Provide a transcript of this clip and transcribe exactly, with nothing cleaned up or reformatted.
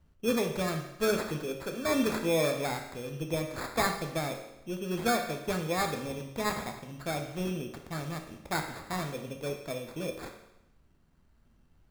Little John burst into a tremendous roar of laughter and began to stomp the dirt, with the result that young Robin made a dash at him and tried vainly to climb up and tap his hand over the goat fellow's lips.